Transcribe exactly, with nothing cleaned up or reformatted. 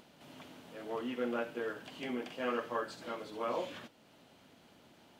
and will even let their human counterparts come as well.